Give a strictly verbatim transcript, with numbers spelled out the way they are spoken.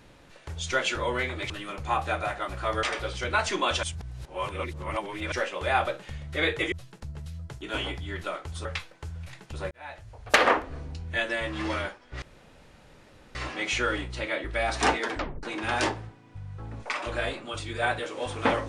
Stretch your O-ring and make sure you want to pop that back on the cover. It doesn't stretch, not too much. Well, you don't stretch it all the way out, but if it, if you, you know, you, you're done. So just like that. And then you want to make sure you take out your basket here, clean that. Okay. And once you do that, there's also another